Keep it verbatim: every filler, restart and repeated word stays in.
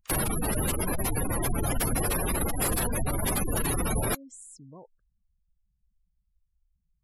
Smoke.